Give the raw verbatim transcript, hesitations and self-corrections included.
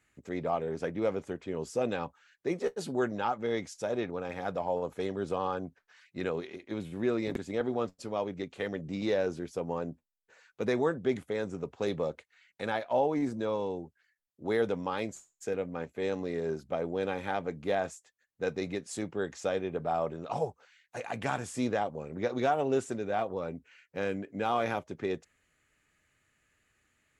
three daughters. I do have a thirteen year old son now. They just were not very excited when I had the Hall of Famers on. You know, it, it was really interesting. Every once in a while we'd get Cameron Diaz or someone, but they weren't big fans of the playbook. And I always know where the mindset of my family is by when I have a guest that they get super excited about, and oh, I, I got to see that one. We got we got to listen to that one. And now I have to pay attention